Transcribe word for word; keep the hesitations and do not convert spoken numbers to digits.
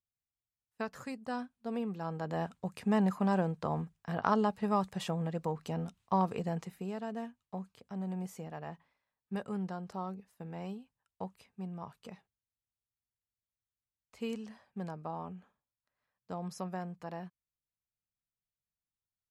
För att skydda de inblandade och människorna runt om är alla privatpersoner i boken avidentifierade och anonymiserade med undantag för mig och min make. Till mina barn, de som väntade,